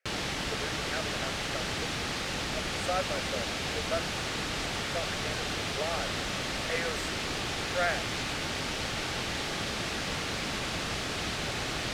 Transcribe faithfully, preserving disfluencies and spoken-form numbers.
But then we have to have this competition. I'm beside myself. Because that's propaganda live. A O C, trash.